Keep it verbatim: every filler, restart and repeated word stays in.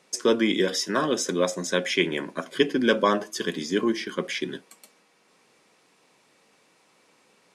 Склады и арсеналы, согласно сообщениям, открыты для банд, терроризирующих общины.